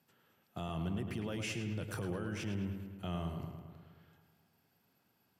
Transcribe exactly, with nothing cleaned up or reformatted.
uh, manipulation, the coercion, um,